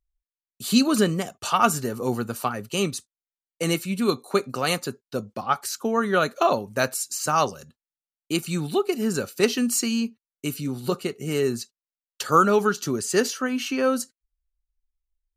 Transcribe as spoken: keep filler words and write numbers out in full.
he was a net positive over the five games. And if you do a quick glance at the box score, you're like, oh, that's solid. If you look at his efficiency, if you look at his turnovers to assist ratios,